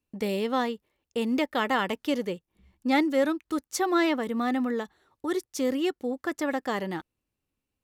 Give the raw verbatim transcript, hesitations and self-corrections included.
ദയവായി എൻറെ കട അടയ്ക്കരുതേ. ഞാൻ വെറും തുച്ഛമായ വരുമാനമുള്ള ഒരു ചെറിയ പൂക്കച്ചവടക്കാരനാ.